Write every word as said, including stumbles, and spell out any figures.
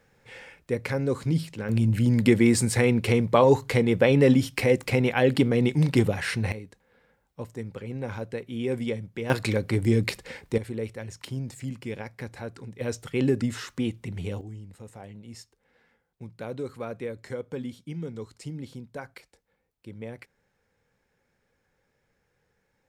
Der kann noch nicht lang in Wien gewesen sein, kein Bauch, keine Weinerlichkeit, keine allgemeine Ungewaschenheit. Auf den Brenner hat er eher wie ein Bergler gewirkt, der vielleicht als Kind viel gerackert hat und erst relativ spät dem Heroin verfallen ist. Und dadurch war der körperlich immer noch ziemlich intakt, gemerkt